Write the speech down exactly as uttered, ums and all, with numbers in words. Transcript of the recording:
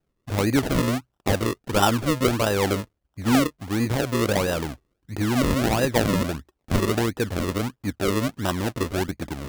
ധൈര്യശാലി. അത് റാംജി ദേണ്ടായാലും വീർ വീണ്ടാബീറായാലും ഭീമനുമായ കാര്യങ്ങളും അവരുടെയൊക്കെ ധൈര്യം ഇപ്പോഴും നമ്മെ പ്രചോദിപ്പിക്കുന്നു.